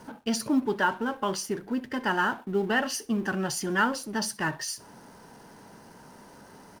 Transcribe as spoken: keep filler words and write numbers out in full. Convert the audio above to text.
És computable pel Circuit Català d'Oberts Internacionals d'Escacs.